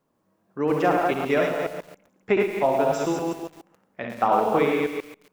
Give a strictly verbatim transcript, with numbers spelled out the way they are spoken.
Rojak India, Pig Organ Soup and Tau Huay.